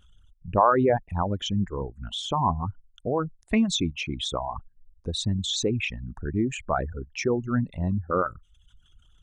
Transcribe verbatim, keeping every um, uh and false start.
Darya Alexandrovna saw, or fancied she saw, the sensation produced by her children and her.